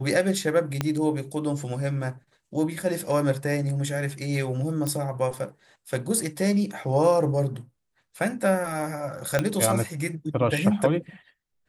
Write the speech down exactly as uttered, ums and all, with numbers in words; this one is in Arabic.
وبيقابل شباب جديد هو بيقودهم في مهمة، وبيخالف أوامر تاني ومش عارف إيه، ومهمة صعبة. ف... فالجزء التاني حوار برضه. فأنت خليته يعني سطحي جدا، فهمت. ترشحه لي؟